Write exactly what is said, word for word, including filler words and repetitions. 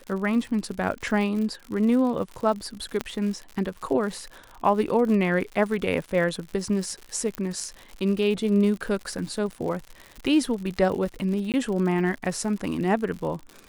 arrangements about trains, renewal of club subscriptions, and of course, all the ordinary, everyday affairs of business, sickness, engaging new cooks, and so forth, these will be dealt with in the usual manner as something inevitable,